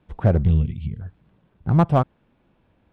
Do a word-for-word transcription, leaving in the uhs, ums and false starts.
credibility here. I'm not talking